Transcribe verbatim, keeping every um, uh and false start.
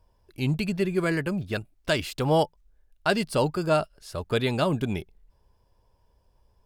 ఇంటికి తిరిగి వెళ్ళటం ఎంత ఇష్టమో. అది చౌకగా, సౌకర్యంగా ఉంటుంది.